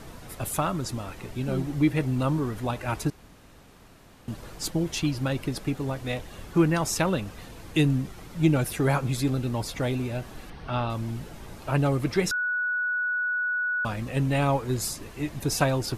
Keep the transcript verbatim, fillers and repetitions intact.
a farmer's market. You know, mm. we've had a number of like artists, small cheese makers, people like that, who are now selling in, you know, throughout New Zealand and Australia. Um, I know of a dress line, and now is it, the sales have